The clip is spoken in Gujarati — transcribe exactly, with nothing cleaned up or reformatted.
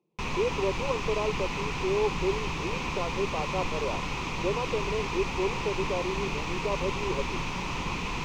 એક વધુ અંતરાલ પછી તેઓ ફિલ્મ ડ્રીમ સાથે પાછા ફર્યા, જેમાં તેમણે એક પોલીસ અધિકારીની ભૂમિકા ભજવી હતી.